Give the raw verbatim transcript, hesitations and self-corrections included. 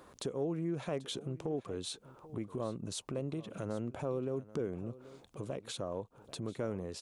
To all you hags and paupers, we grant the splendid and unparalleled boon of exile to Magones.